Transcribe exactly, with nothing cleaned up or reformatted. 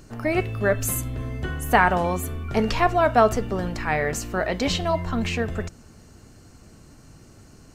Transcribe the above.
Graded grips, saddles, and Kevlar belted balloon tires for additional puncture protection.